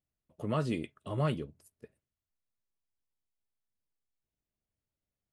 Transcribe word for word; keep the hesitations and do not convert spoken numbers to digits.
これマジ甘いよ、つって。